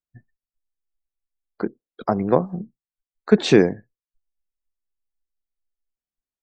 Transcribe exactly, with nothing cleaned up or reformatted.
그 아닌가? 그치?